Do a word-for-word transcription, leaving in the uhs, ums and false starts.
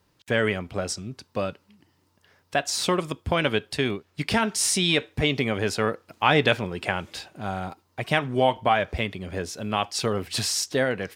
very unpleasant, but that's sort of the point of it too. You can't see a painting of his, or I definitely can't. Uh, I can't walk by a painting of his and not sort of just stare at it